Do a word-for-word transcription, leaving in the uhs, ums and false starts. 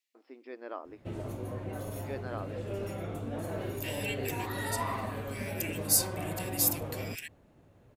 anzi in generale, in generale. Eh, era bella cosa, avere la possibilità di staccare.